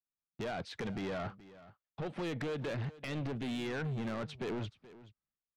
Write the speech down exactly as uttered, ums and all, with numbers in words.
yeah, it's going to be a hopefully a good end of the year. You know, it's it was